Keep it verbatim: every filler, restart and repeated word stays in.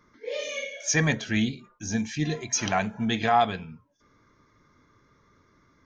Cemetery sind viele Exilanten begraben.